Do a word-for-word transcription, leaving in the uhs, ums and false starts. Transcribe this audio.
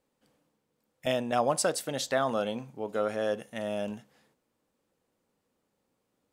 And now once that's finished downloading, we'll go ahead and